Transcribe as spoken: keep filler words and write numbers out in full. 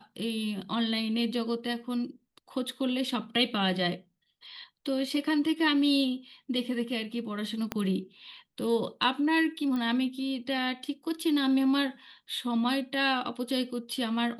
এই অনলাইনের জগতে এখন খোঁজ করলে সবটাই পাওয়া যায়। তো সেখান থেকে আমি দেখে দেখে আর কি পড়াশুনো করি। তো আপনার কি মনে হয়, আমি কি এটা ঠিক করছি, না আমি আমার সময়টা অপচয় করছি, আমার